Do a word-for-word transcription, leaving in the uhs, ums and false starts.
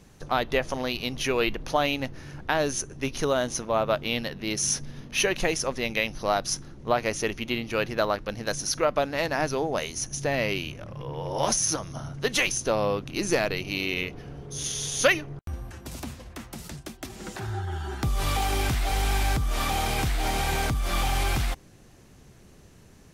I definitely enjoyed playing as the killer and survivor in this showcase of the Endgame collapse. Like I said, if you did enjoy it, hit that like button, hit that subscribe button, and as always, stay awesome. The Jace Dog is out of here. See you.